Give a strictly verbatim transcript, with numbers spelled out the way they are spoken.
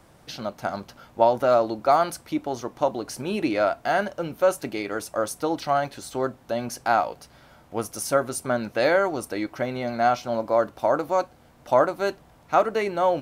attempt, while the Lugansk People's Republic's media and investigators are still trying to sort things out. Was the servicemen there? Was the Ukrainian National Guard part of it? Part of it? How do they know